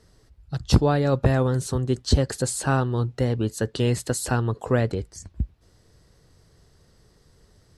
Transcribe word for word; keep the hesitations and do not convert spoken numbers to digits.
A trial balance only checks the sum of debits against the sum of credits.